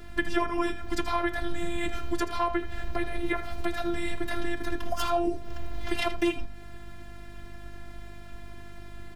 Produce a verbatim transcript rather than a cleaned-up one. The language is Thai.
ไปเที่ยวด้วยกูจะพาไปทะเลกูจะพาไปไปไหนกันไปทะเลไปทะเลไปทะเลภูเขาไปแคมปิ้ง